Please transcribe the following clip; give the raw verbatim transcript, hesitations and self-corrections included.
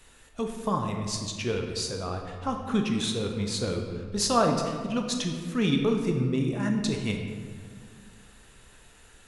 "Oh fie, Missus Jervis," said I, "how could you serve me so? Besides, it looks too free both in me and to him."